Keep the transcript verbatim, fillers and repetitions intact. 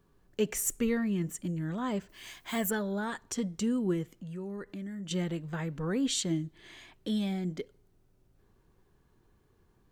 experience in your life has a lot to do with your energetic vibration and